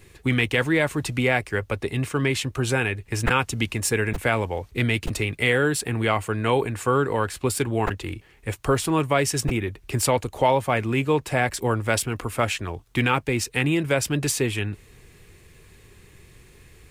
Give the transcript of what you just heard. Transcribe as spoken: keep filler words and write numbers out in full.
We make every effort to be accurate, but the information presented is not to be considered infallible. It may contain errors, and we offer no inferred or explicit warranty. If personal advice is needed, consult a qualified legal, tax, or investment professional. Do not base any investment decision